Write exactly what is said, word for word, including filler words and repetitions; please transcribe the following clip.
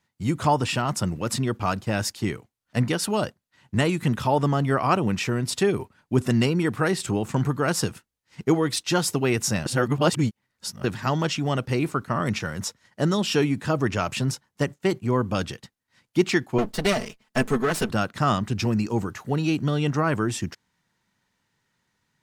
You call the shots on what's in your podcast queue. And guess what? Now you can call them on your auto insurance too with the Name Your Price tool from Progressive. It works just the way it sounds. Of how much you want to pay for car insurance, and they'll show you coverage options that fit your budget. Get your quote today at Progressive dot com to join the over twenty-eight million drivers who...